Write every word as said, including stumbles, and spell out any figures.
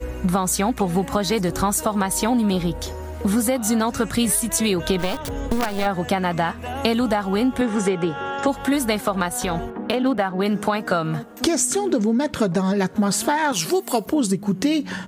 Subventions pour vos projets de transformation numérique. Vous êtes une entreprise située au Québec ou ailleurs au Canada? Hello Darwin peut vous aider. Pour plus d'informations, hello darwin point com. Question de vous mettre dans l'atmosphère, je vous propose d'écouter